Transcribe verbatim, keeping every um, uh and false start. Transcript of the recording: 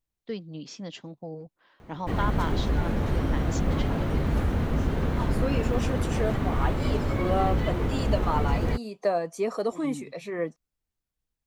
对女性的称呼，然后爸爸是他们对男性的称呼。啊，所以说是就是华裔和本地的马来裔的结合的混血是